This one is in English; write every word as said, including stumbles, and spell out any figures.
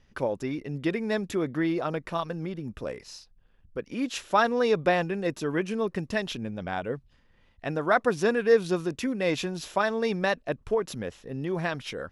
difficulty in getting them to agree on a common meeting place, but each finally abandoned its original contention in the matter, and the representatives of the two nations finally met at Portsmouth in New Hampshire